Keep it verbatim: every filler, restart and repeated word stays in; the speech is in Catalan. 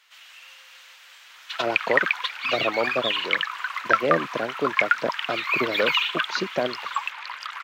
A la cort de Ramon Berenguer degué entrar en contacte amb trobadors occitans.